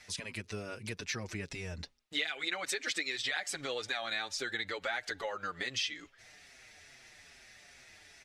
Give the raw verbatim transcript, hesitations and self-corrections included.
is going to get the get the trophy at the end. Yeah, well, you know what's interesting is Jacksonville has now announced they're going to go back to Gardner Minshew.